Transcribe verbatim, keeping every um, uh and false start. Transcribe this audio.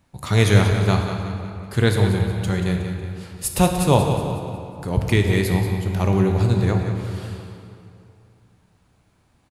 강해져야 합니다. 그래서 오늘 저희는 스타트업 그 업계에 대해서 좀 다뤄보려고 하는데요.